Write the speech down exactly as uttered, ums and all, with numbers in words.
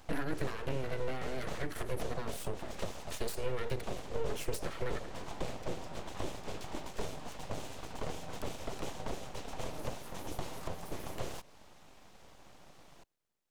الحاجات العادية اللي هي حاجات خفيفة كده على الصبح بحيث إن هي معدتكم مش مستحملة.